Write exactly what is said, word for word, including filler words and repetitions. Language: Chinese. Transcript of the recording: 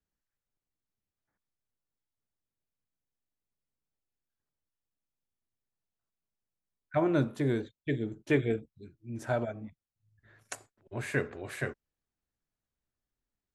他们的这个这个这个，你猜吧？你不是不是